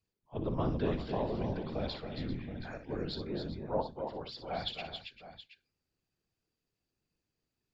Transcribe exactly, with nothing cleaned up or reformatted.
On the Monday following the class reunion, Adler is again brought before Sebastian.